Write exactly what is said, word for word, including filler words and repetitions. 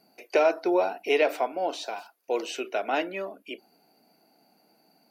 La estatua era famosa por su tamaño y